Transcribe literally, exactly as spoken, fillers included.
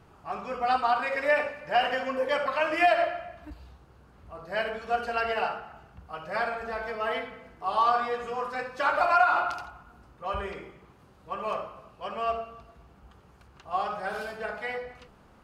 अंकुर बड़ा मारने के लिए धैर्य के गुंडे के पकड़ लिए और धैर्य भी उधर चला गया और धैर्य ने जाके भाई और ये जोर से चाटा मारा। Trolley one more one more और धैर्य ने जाके